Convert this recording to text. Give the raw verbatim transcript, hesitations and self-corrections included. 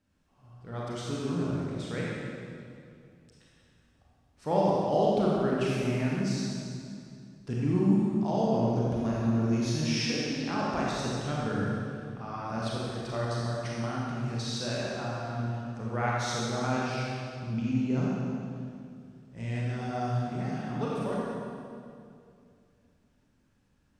They're out there still doing it, I guess, right? For all the Alter Bridge fans, the new album they're planning on releasing should be out by September. Uh, that's what the guitarist Mark Tremonti has said on the Rock's Garage Media. And uh, yeah, I'm looking for it.